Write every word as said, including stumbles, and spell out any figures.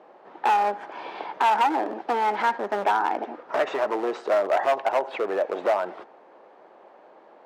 of our home, and half of them died. I actually have a list of a health, a health survey that was done.